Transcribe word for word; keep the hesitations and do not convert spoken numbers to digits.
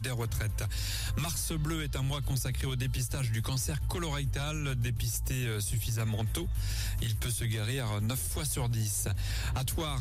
des retraites. Mars bleu est un mois consacré au dépistage du cancer colorectal. Dépisté suffisamment tôt, il peut se guérir neuf fois sur dix. À Thouars,